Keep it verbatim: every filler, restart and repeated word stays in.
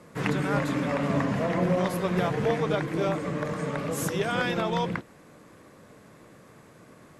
način ostavlja pogodak, sjajna lopta.